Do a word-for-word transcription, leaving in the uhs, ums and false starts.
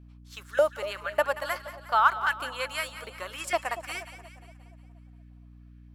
இவ்ளோ பெரிய மண்டபத்துல கார் பார்க்கிங் ஏரியா இப்படி கலீஜா கிடக்கு.